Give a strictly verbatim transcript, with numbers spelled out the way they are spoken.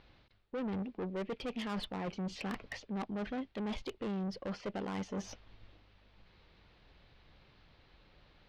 Women were riveting housewives in slacks, not mother, domestic beings, or civilizers.